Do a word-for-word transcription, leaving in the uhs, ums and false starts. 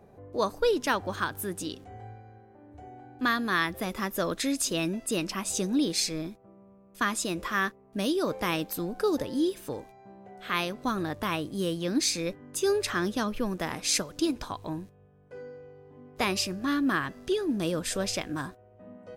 我会照顾好自己。妈妈在她走之前检查行李时，发现她没有带足够的衣服，还忘了带野营时经常要用的手电筒。但是妈妈并没有说什么，